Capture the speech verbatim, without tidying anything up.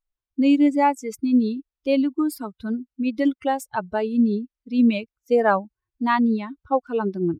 नैरोजा जिस्निनि तेलुगु सावथुन middle class आब्बायीनि remake जेराव नानीआ फाव खालामदोंमोन।